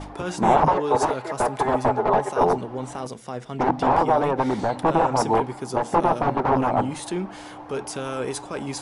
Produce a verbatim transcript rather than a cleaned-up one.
Personally, I was uh, accustomed to using the one thousand or one thousand five hundred D P I, um, simply because of uh, what I'm used to, but uh, it's quite useful.